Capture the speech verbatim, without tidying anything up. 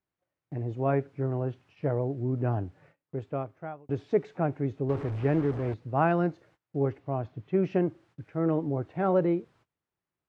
and his wife, journalist Cheryl Wu Dun. Christoph traveled to six countries to look at gender-based violence, forced prostitution, maternal mortality,